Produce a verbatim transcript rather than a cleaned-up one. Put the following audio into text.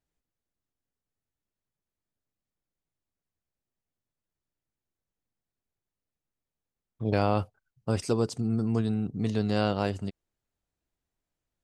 Ja, aber ich glaube, als M- Million- Millionär erreichen